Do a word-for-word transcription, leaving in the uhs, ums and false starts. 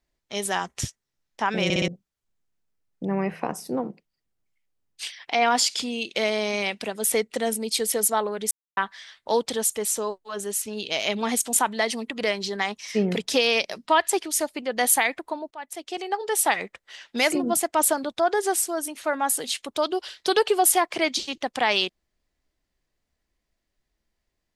Exato. Tá mesmo. É, não é fácil, não. É, eu acho que é, para você transmitir os seus valores para outras pessoas, assim, é é uma responsabilidade muito grande, né? Sim, Porque pode ser que o seu filho dê certo, como pode ser que ele não dê certo. Mesmo sim, você passando todas as suas informações, tipo, todo, tudo que você acredita para ele.